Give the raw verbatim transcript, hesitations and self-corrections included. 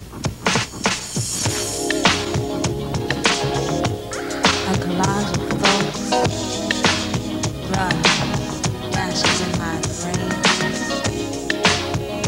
A collage of thoughts, blood, flashes in my brain.